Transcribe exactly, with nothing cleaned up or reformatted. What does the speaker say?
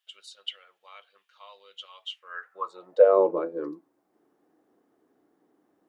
Graduate Center at Wadham College, Oxford, was endowed by him.